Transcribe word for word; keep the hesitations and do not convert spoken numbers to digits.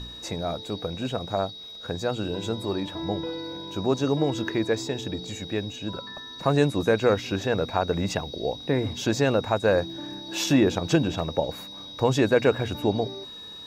情啊，就本质上它很像是人生做的一场梦嘛，只不过这个梦是可以在现实里继续编织的。汤显祖在这儿实现了他的理想国，对，实现了他在事业上、政治上的抱负，同时也在这儿开始做梦。